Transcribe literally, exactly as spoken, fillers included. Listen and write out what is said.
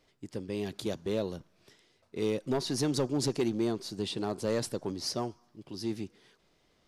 e também aqui a Bela, é, nós fizemos alguns requerimentos destinados a esta comissão, inclusive